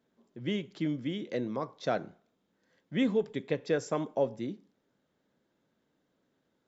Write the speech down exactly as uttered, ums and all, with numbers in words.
Wee Kim Wee and Mark Chan. We hope to capture some of the